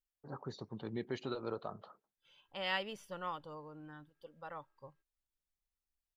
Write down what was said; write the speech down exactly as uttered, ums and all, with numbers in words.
Da questo punto mi è piaciuto davvero tanto. E hai visto Noto con tutto il barocco?